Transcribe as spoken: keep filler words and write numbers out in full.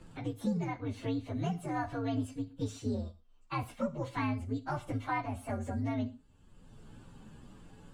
and the team that were free for Mental Health Awareness Week this year. As football fans, we often pride ourselves on knowing